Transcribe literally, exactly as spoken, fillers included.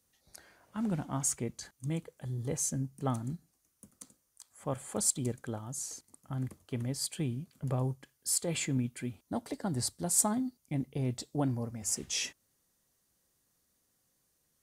I'm going to ask it make a lesson plan for first year class on chemistry about stoichiometry. Now click on this plus sign and add one more message.